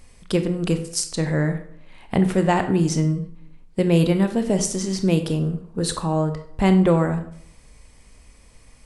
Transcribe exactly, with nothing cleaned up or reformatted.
given gifts to her, and for that reason, the maiden of Hephaestus' making was called Pandora.